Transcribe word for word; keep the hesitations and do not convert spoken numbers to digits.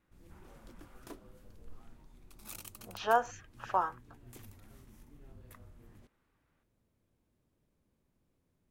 джаз фанк